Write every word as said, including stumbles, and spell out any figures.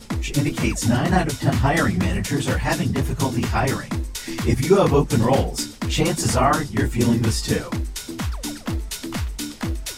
which indicates nine out of ten hiring managers are having difficulty hiring. If you have open roles, chances are you're feeling this too.